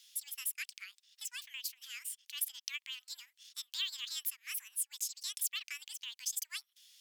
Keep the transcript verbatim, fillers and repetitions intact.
He was thus occupied. His wife emerged from the house, dressed in a dark brown gingham, and bearing in her hand some muslins, which she began to spread upon the gooseberry bushes to whiten.